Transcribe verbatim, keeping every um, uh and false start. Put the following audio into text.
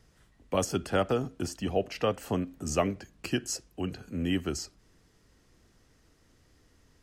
Basseterre ist die Hauptstadt von Sankt Kitts und Nevis.